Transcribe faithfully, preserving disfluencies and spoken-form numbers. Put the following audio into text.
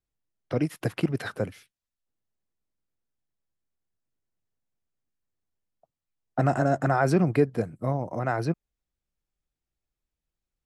طريقة التفكير بتختلف. انا انا انا عازلهم جدا، اه انا عازلهم.